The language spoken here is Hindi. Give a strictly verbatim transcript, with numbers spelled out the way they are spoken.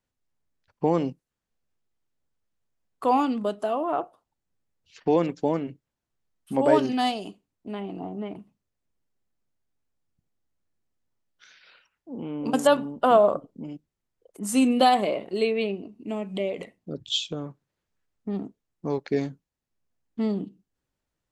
फोन। कौन बताओ आप। Phone phone. Phone mobile. नहीं। नहीं नहीं नहीं। मतलब अ, हम्म, जिंदा है, लिविंग, नॉट डेड। अच्छा। हम्म। ओके। हम्म।